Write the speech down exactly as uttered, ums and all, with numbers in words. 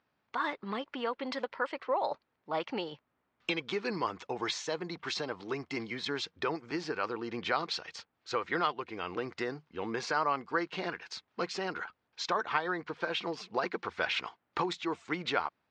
but might be open to the perfect role, like me. In a given month, over seventy percent of LinkedIn users don't visit other leading job sites. So if you're not looking on LinkedIn, you'll miss out on great candidates, like Sandra. Start hiring professionals like a professional. Post your free job